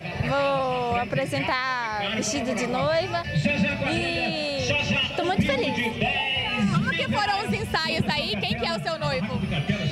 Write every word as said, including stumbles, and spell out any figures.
Vou apresentar vestido de noiva e estou muito feliz. Como que foram os ensaios aí? Quem que é o seu noivo?